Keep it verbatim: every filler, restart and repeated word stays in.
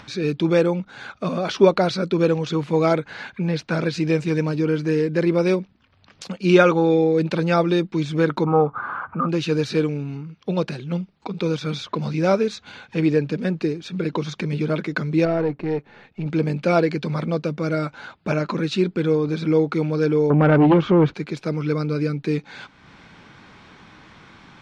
Se tuveron a súa casa, tuveron o seu fogar nesta residencia de maiores de, de Ribadeo, e algo entrañable pois ver como non deixa de ser un, un hotel, non? Con todas as comodidades, evidentemente sempre hai cosas que mellorar, que cambiar e que implementar e que tomar nota para, para corrixir, pero desde logo que é un modelo maravilloso este que estamos levando adiante